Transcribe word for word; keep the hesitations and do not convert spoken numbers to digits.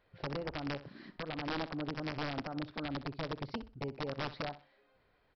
febrero, cuando por la mañana, como digo, nos levantamos con la noticia de que sí, de que Rusia